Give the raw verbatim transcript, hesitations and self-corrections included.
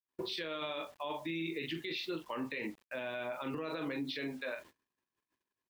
uh, of the educational content. Uh, Anuradha mentioned uh,